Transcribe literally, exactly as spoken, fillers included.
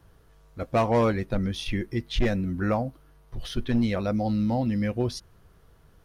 La parole est à Monsieur Étienne Blanc, pour soutenir l'amendement numéro six.